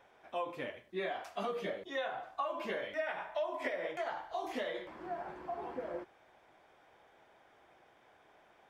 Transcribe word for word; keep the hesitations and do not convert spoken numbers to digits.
Okay. Yeah, okay. Yeah, okay. Yeah, okay. Yeah, okay. Yeah, okay.